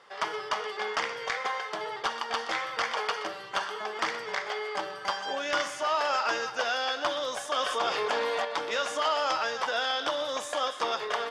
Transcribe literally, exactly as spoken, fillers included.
ويصعد للسطح يصعد للسطح